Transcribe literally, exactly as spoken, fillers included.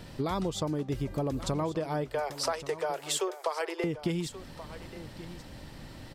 लामो समयदेखि कलम चलाउँदै आएका साहित्यकार किशोर पहाडीले केही